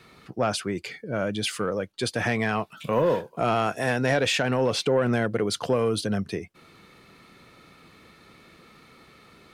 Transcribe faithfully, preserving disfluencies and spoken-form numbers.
last week, uh, just for like, just to hang out. Oh. Uh, and they had a Shinola store in there, but it was closed and empty.